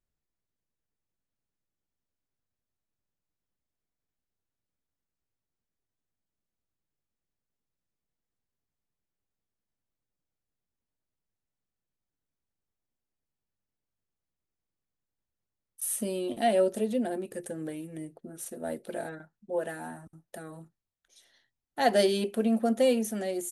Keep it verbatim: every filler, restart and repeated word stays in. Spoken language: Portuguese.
Sim, é outra dinâmica também, né? Quando você vai pra morar e tal. É, daí por enquanto é isso, né?